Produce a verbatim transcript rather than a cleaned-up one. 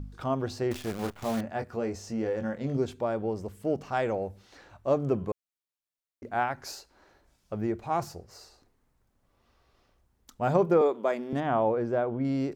conversation we're calling Ecclesia. In our English Bible is the full title of the book, The Acts of the Apostles. My hope, though, by now is that we